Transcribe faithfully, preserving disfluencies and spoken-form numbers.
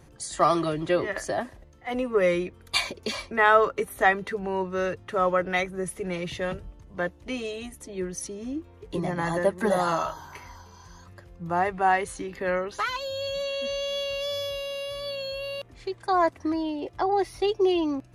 strong on jokes. Yeah. Anyway, now it's time to move uh, to our next destination, but this you'll see in, in another, another vlog. Bye bye, seekers. Bye. She got me. I was singing.